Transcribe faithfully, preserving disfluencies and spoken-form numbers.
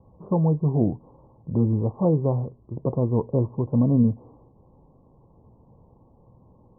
Kwa mwezi huu, dozi za Pfizer zipatazo elfu themanini